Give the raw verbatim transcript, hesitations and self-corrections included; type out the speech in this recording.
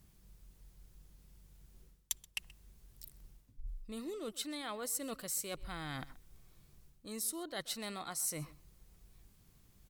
Mehunu twene a wɔasi no kɛseɛ paa. Nsuo da twene no ase.